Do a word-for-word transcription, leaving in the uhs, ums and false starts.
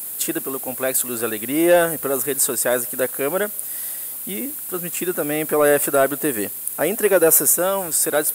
transmitida pelo Complexo Luz e Alegria e pelas redes sociais aqui da Câmara e transmitida também pela F W T V. A íntegra da sessão será